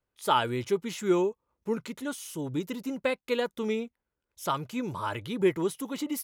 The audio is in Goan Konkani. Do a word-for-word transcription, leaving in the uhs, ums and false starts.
च्यावेच्यो पिशव्यो? पूण कितल्यो सोबीत रितीन पॅक केल्यात तुमी. सामकी म्हारगी भेटवस्तू कशी दिसता.